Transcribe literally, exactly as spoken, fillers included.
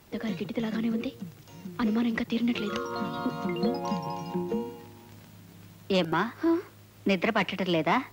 గారి గిడ్డిలాగానే ఉంది. అనుమానం ఇంకా తీరినట్లేదు. ఏమ్మా నిద్ర పట్టడం లేదా?